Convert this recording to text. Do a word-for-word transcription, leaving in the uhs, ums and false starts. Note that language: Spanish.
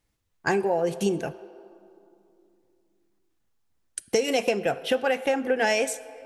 algo distinto. Te doy un ejemplo. Yo, por ejemplo, una vez